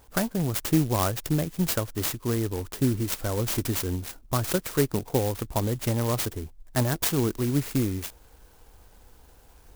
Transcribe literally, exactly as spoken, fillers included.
Franklin was too wise to make himself disagreeable to his fellow citizens by such frequent calls upon their generosity, and absolutely refused.